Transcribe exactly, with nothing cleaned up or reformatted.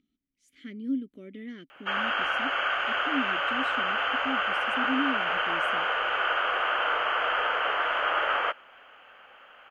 স্থানীয় লোকৰ দ্বাৰা আক্ৰমণৰ পিছত এখন ৰাজ্যৰ শ্ৰমিকসকল গুচি যাবলৈ আৰম্ভ কৰিছিল।